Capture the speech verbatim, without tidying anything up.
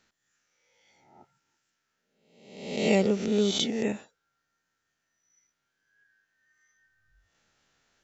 я люблю тебя